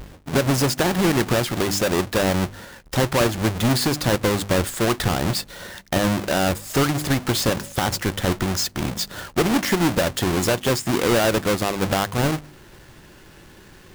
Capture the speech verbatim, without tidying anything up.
there's a stat here in your press release that it um, Typewise reduces typos by four times and uh, thirty-three percent faster typing speeds. What do you attribute that to? Is that just the A I that goes on in the background?